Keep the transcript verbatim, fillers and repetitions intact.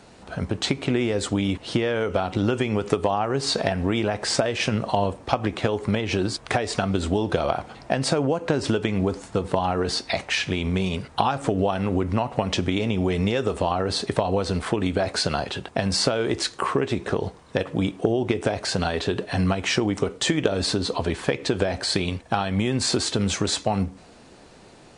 And particularly as we hear about living with the virus and relaxation of public health measures, case numbers will go up. And so what does living with the virus actually mean? I, for one, would not want to be anywhere near the virus if I wasn't fully vaccinated. And so it's critical that we all get vaccinated and make sure we've got two doses of effective vaccine. Our immune systems respond